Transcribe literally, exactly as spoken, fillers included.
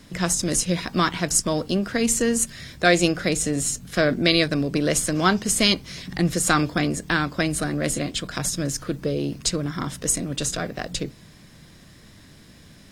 Customers who ha- might have small increases, those increases for many of them will be less than one percent, and for some Queens, uh, Queensland residential customers could be two point five percent or just over that too.